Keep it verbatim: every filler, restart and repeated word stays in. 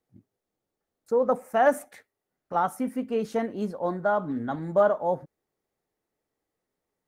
So the first classification is on the number of